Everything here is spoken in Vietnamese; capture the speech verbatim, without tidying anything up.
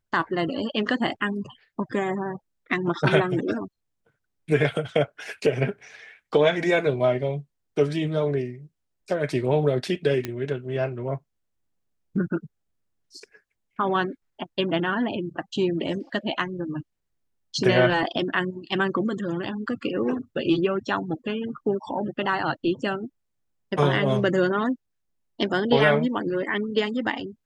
Tập là để em có thể ăn ok thôi, ăn mà không lăn nữa không? Thế à? Trời đất, có ai đi ăn ở ngoài không? Tập gym xong thì chắc là chỉ có hôm nào cheat day thì mới được đi ăn đúng không? Không anh, em đã nói là em tập gym để em có thể ăn rồi mà, cho Thế nên à? là em ăn em ăn cũng bình thường, em không có kiểu bị vô trong một cái khuôn khổ, một cái diet gì hết trơn. Em Ờ, vẫn ăn ờ, bình thường thôi, em vẫn đi cố ăn gắng. với mọi người, ăn đi ăn với bạn.